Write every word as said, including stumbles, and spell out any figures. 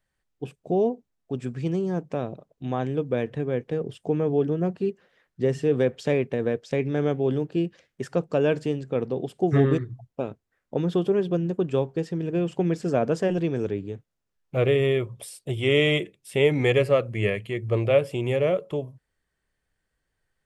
उसको कुछ भी नहीं आता। मान लो बैठे बैठे उसको मैं बोलूँ ना कि जैसे वेबसाइट है, वेबसाइट में मैं बोलूँ कि इसका कलर चेंज कर दो, उसको वो भी हम्म। नहीं आता। और मैं सोच रहा हूँ इस बंदे को जॉब कैसे मिल गई, उसको मेरे से ज्यादा सैलरी मिल रही है। अरे ये सेम मेरे साथ भी है कि एक बंदा है, सीनियर है, तो